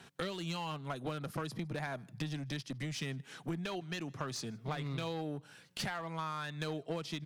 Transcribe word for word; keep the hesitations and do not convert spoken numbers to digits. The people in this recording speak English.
early on, like one of the first people to have digital distribution with no middle person, like mm. no Caroline, no Orchard,